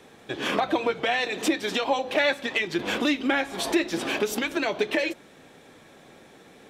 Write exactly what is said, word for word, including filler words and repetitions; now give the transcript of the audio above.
I come with bad intentions, your whole casket injured, leave massive stitches. The smithing out the case.